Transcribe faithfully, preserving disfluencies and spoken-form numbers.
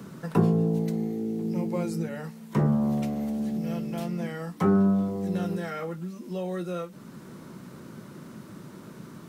No buzz there. None, none there. And none there. I would lower the